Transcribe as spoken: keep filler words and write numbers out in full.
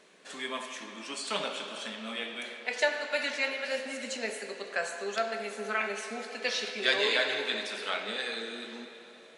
Tu ja mam wciół dużo stron, na przeproszeniem, no jakby... Ja chciałam tylko powiedzieć, że ja nie będę nic wycinać z tego podcastu, żadnych niecenzuralnych słów, ty też się pilnuj. Ja nie, ja nie mówię niecenzuralnie.